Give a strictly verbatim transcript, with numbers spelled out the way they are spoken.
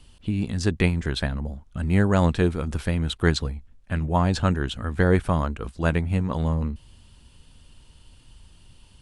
He is a dangerous animal, a near relative of the famous grizzly, and wise hunters are very fond of letting him alone.